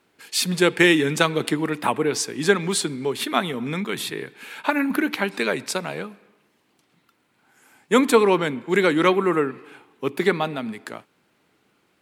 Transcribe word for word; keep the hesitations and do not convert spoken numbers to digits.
심지어 배의 연장과 기구를 다 버렸어요. 이제는 무슨 뭐 희망이 없는 것이에요. 하나님 그렇게 할 때가 있잖아요. 영적으로 보면 우리가 유라굴로를 어떻게 만납니까?